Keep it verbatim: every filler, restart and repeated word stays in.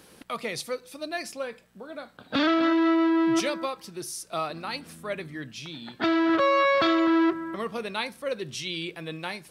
Okay, so for, for the next lick, we're going to jump up to this uh, ninth fret of your G. And we're going to play the ninth fret of the G and the ninth